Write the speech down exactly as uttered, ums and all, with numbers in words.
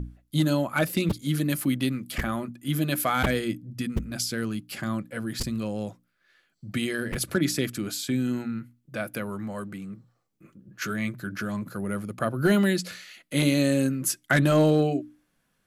You know, I think even if we didn't count, even if I didn't necessarily count every single beer, it's pretty safe to assume that there were more being drank or drunk or whatever the proper grammar is. And I know